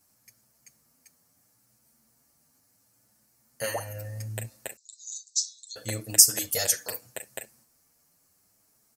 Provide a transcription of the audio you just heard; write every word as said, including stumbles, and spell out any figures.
and you into the gadget room.